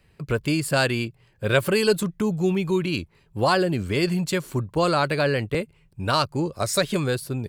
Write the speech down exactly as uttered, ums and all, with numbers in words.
ప్రతిసారీ రిఫరీల చుట్టూ గుమిగూడి వాళ్ళని వేధించే ఫుట్బాల్ ఆటగాళ్లంటే నాకు అసహ్యం వేస్తుంది.